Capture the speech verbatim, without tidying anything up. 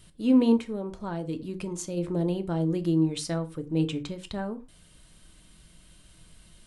You mean to imply that you can save money by leaguing yourself with Major Tifto?